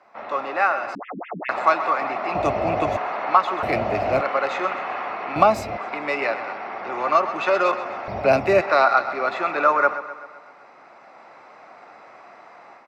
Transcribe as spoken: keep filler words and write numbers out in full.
toneladas de asfalto en distintos puntos más urgentes, la reparación más inmediata. El gobernador Puyaro plantea esta activación de la obra